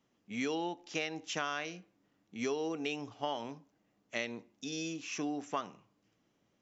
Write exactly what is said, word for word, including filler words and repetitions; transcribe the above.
Yeo Kian Chai Yeo Ning Hong and Ye Shufang